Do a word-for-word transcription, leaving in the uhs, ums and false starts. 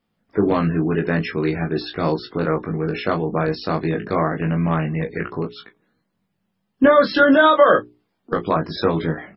the one who would eventually have his skull split open with a shovel by a Soviet guard in a mine near Irkutsk. "No, sir, never!" replied the soldier.